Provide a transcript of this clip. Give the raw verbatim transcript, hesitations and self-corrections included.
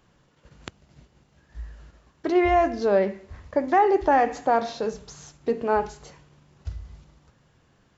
Привет, Джой. Когда летает Starships пятнадцать?